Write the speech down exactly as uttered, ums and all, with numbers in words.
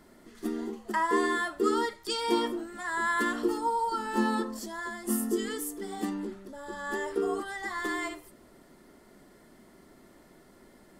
I would give my whole world just to spend my whole life